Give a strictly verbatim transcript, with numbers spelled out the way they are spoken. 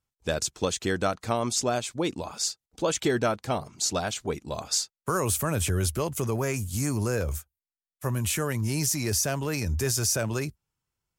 That's plushcare.com slash weight loss. plushcare.com slash weight loss. Burrow's furniture is built for the way you live. From ensuring easy assembly and disassembly